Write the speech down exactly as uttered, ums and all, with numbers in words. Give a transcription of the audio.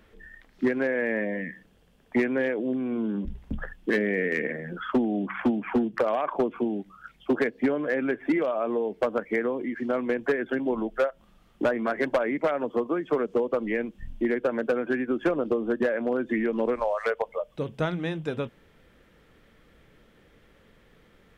tiene tiene un eh, su, su su trabajo, su su gestión es lesiva a los pasajeros y finalmente eso involucra la imagen país para nosotros y sobre todo también directamente a nuestra institución. Entonces ya hemos decidido no renovarle el contrato. Totalmente, totalmente.